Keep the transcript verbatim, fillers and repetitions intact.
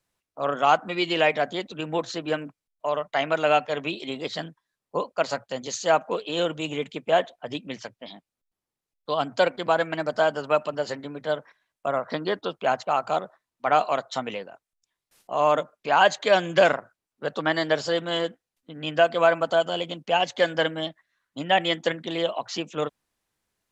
और रात में भी यदि लाइट आती है तो रिमोट से भी हम और टाइमर लगाकर भी इरिगेशन को कर सकते हैं, जिससे आपको ए और बी ग्रेड के प्याज अधिक मिल सकते हैं। तो अंतर के बारे में मैंने बताया दस बाय पंद्रह सेंटीमीटर पर रखेंगे तो प्याज का आकार बड़ा और अच्छा मिलेगा। और प्याज के अंदर, वह तो मैंने नर्सरी में नींदा के बारे में बताया था, लेकिन प्याज के अंदर में नींदा नियंत्रण के लिए ऑक्सीफ्लोर